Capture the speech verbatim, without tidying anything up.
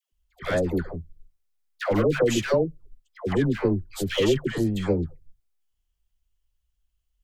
Правильно. Человек обещал, что будет он настоящий президент.